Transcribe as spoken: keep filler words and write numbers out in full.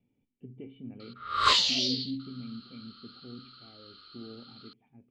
Additionally, the agency maintains the torchbearer's dual at its head.